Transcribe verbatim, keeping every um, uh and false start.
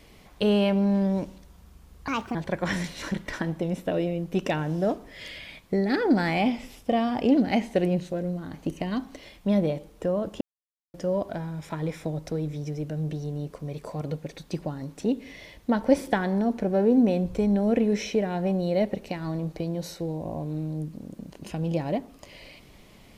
E ah, ecco un'altra cosa importante, mi stavo dimenticando. La maestra, il maestro di informatica mi ha detto che uh, fa le foto e i video dei bambini come ricordo per tutti quanti, ma quest'anno probabilmente non riuscirà a venire perché ha un impegno suo um, familiare